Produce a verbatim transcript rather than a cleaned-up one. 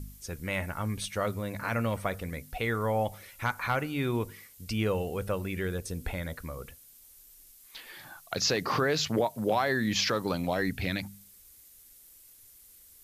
said, man, I'm struggling. I don't know if I can make payroll. How, how do you deal with a leader that's in panic mode? I'd say, Chris, wh- why are you struggling? Why are you panic?